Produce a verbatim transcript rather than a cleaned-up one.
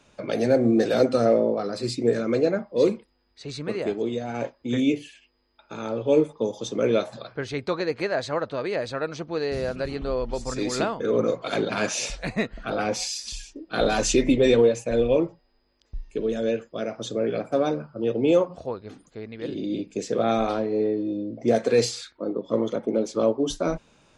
Mañana me levanto a las seis y media de la mañana, hoy. ¿Seis y media? Porque voy a ir al golf con José Mario Lazábal. Pero si hay toque de queda, es ahora todavía, es ahora no se puede andar yendo por sí, ningún sí, lado. Pero bueno, a las, a las a las siete y media voy a estar en el golf, que voy a ver jugar a José Mario Lazábal, amigo mío. Joder, qué, qué nivel. Y que se va el día tres, cuando jugamos la final, se va a Augusta.